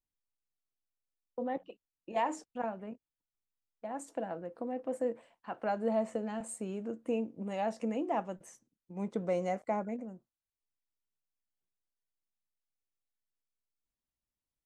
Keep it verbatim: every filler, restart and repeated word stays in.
Como é que... E as fraldas, hein? E as fraldas? Como é que você... A fralda de recém-nascido, tem... eu acho que nem dava muito bem, né? Ficava bem grande.